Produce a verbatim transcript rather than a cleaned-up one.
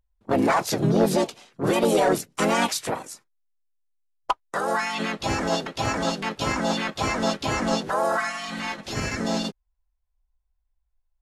with lots of music, videos, and extras. Oh, I'm a gummy, gummy, gummy, gummy, gummy, oh, I'm a gummy.